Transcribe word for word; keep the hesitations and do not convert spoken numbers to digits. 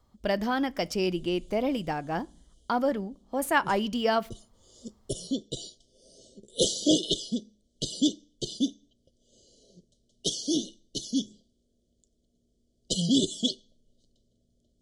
ಪ್ರಧಾನ ಕಚೇರಿಗೆ ತೆರಳಿದಾಗ ಅವರು ಹೊಸ ಐಡಿಯಾ